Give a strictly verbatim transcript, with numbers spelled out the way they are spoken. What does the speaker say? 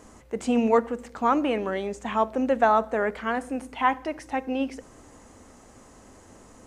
The team worked with the Colombian Marines to help them develop their reconnaissance tactics, techniques,